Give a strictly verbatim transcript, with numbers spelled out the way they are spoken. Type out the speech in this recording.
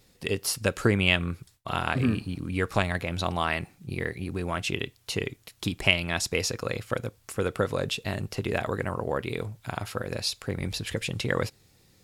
it's the premium. Uh, mm-hmm. you, you're playing our games online. You're, you, we want you to, to keep paying us basically for the for the privilege, and to do that, we're going to reward you uh, for this premium subscription tier with